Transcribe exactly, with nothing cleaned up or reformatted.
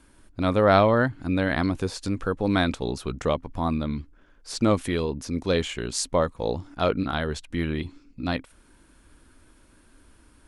Another hour, and their amethyst and purple mantles would drop upon them. Snowfields and glaciers sparkle out in irised beauty. Night